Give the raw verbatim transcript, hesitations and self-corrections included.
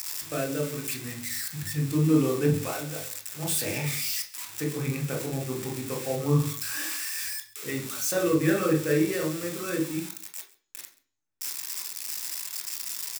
espalda porque me, me siento un dolor de espalda. No sé, este cojín está como que un poquito cómodo. Ey, pásalo, míralo, está ahí a un metro de ti.